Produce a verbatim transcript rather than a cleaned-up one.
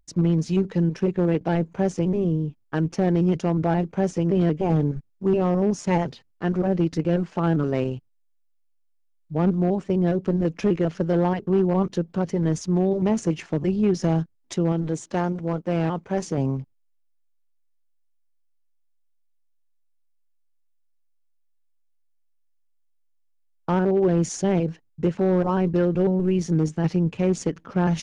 This means you can trigger it by pressing E, and turning it on by pressing E again. We are all set, and ready to go finally. One more thing, open the trigger for the light. We want to put in a small message for the user, to understand what they are pressing. I always save, before I build. All reason is that in case it crashes,